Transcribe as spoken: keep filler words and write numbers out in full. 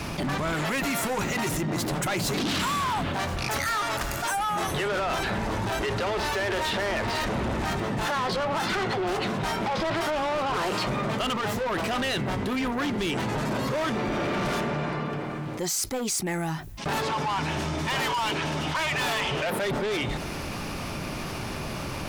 We're ready for anything, Mister Tracy. Give it up. You don't stand a chance. Roger, what's happening? Is everything all right? Thunderbird four, come in. Do you read me? Gordon? The space mirror. Someone, anyone, Mayday! F A P.